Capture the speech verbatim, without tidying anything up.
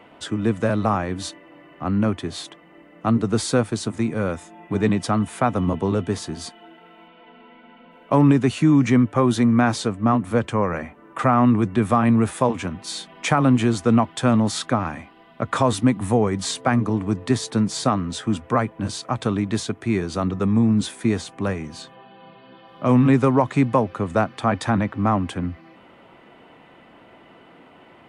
who live their lives, unnoticed, under the surface of the earth within its unfathomable abysses. Only the huge imposing mass of Mount Vettori, crowned with divine refulgence, challenges the nocturnal sky, a cosmic void spangled with distant suns whose brightness utterly disappears under the moon's fierce blaze. Only the rocky bulk of that titanic mountain,